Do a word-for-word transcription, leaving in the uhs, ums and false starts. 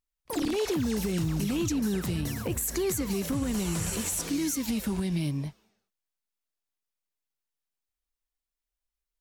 Lady Moving, Lady Moving, exclusively for women, exclusively for women.